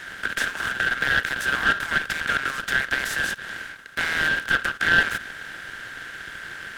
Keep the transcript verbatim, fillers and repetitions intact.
The two hundred Americans that are quarantined on military bases, and they're preparing